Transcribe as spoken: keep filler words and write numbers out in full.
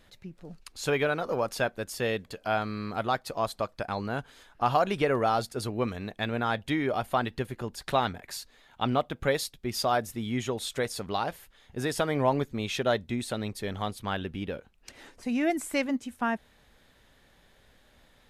to people. So we got another WhatsApp that said, um, I'd like to ask Doctor Elna, I hardly get aroused as a woman, and when I do, I find it difficult to climax. I'm not depressed besides the usual stress of life. Is there something wrong with me? Should I do something to enhance my libido? So you're in seventy-five